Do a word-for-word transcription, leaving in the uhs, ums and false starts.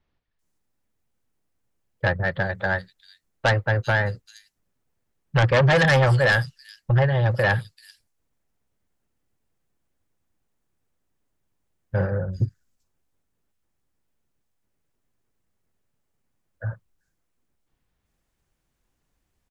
Trời trời trời trời. Khoan khoan khoan. Mà kiểu ông thấy nó hay không cái đã? Ông thấy nó hay không cái đã? Ờ,